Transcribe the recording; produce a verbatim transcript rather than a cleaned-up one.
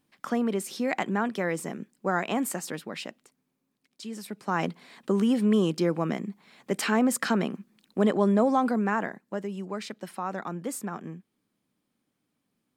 claim it is here at Mount Gerizim, where our ancestors worshipped." Jesus replied, "Believe me, dear woman, the time is coming when it will no longer matter whether you worship the Father on this mountain